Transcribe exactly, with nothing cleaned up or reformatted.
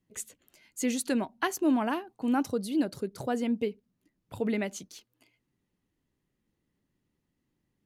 C'est justement à ce moment-là qu'on introduit notre troisième P, problématique.